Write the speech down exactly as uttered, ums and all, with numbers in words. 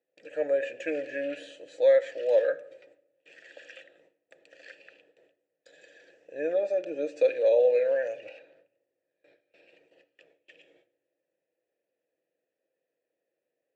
the combination tuna juice slash water. And you notice I do this tuck it all the way around.